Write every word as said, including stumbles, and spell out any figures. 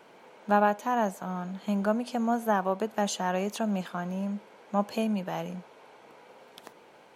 و بدتر از آن، هنگامی که ما ضوابط و شرایط را می‌خوانیم، ما پی می‌بریم.